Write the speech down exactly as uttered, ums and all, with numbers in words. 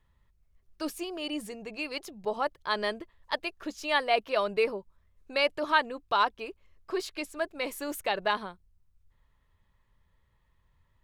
ਤੁਸੀਂ ਮੇਰੀ ਜ਼ਿੰਦਗੀ ਵਿੱਚ ਬਹੁਤ ਆਨੰਦ ਅਤੇ ਖੁਸ਼ੀਆਂ ਲੈ ਕੇ ਆਉਂਦੇ ਹੋ। ਮੈਂ ਤੁਹਾਨੂੰ ਪਾ ਕੇ ਖੁਸ਼ਕਿਸਮਤ ਮਹਿਸੂਸ ਕਰਦਾ ਹਾਂ।